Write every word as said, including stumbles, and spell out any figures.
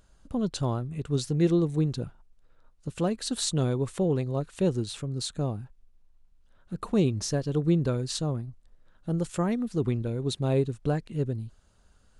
Upon a time it was the middle of winter. The flakes of snow were falling like feathers from the sky. A queen sat at a window sewing, and the frame of the window was made of black ebony.